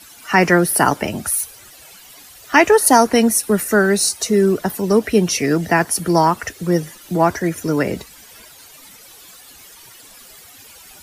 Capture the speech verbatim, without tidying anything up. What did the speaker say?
hydrosalpinx. Hydrosalpinx refers to a fallopian tube that's blocked with watery fluid.